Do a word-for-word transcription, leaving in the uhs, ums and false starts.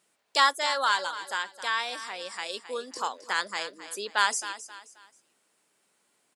家姐話林澤街係喺觀塘，但係唔知巴士